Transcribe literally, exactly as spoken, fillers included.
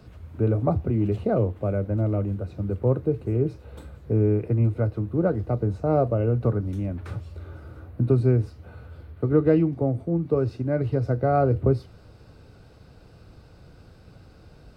de los más privilegiados para tener la orientación deportes, que es eh, en infraestructura que está pensada para el alto rendimiento. Entonces, yo creo que hay un conjunto de sinergias acá. Después